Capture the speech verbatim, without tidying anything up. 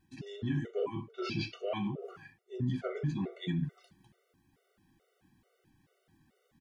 die über optischen Strom in die Vermittlung gehen.